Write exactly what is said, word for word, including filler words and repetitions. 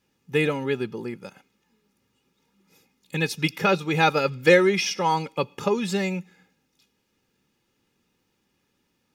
they don't really believe that. And it's because we have a very strong opposing